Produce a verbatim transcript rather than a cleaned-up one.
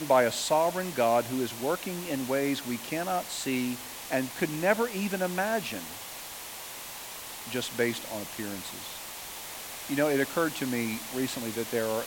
by a sovereign God who is working in ways we cannot see and could never even imagine just based on appearances. You know, it occurred to me recently that there are